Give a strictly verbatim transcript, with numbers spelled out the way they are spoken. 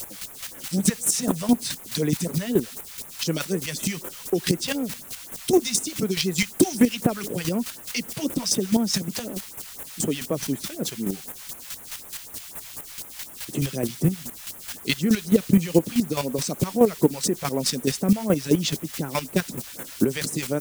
Vous êtes servante de l'Éternel. Je m'adresse bien sûr aux chrétiens. Tout disciple de Jésus, tout véritable croyant est potentiellement un serviteur. Ne soyez pas frustrés à ce niveau. C'est une réalité. Et Dieu le dit à plusieurs reprises dans, dans sa parole, à commencer par l'Ancien Testament, Ésaïe chapitre quarante-quatre, le verset